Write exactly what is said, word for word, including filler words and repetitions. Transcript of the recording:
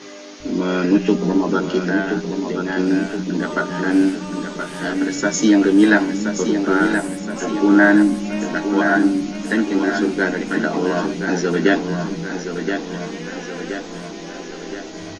menutup Ramadan kita dengan mendapatkan mendapatkan prestasi yang gemilang, prestasi yang gemilang, ampunan, ketakwaan dan kemuliaan surga daripada Allah Azza wa Jalla.